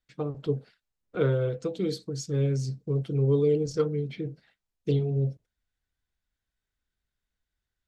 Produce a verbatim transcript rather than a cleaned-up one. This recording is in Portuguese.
De fato, é, tanto o Scorsese quanto o Nolan, eles realmente têm um